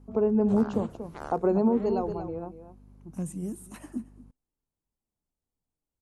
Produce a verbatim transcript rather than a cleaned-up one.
aprende mucho, aprendemos de la humanidad. Así es.